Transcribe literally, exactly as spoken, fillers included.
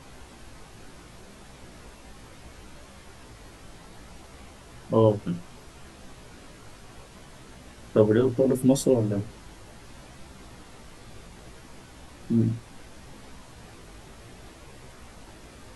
اه. طب رياضة بتقعد في مصر ولا إيه؟ مم.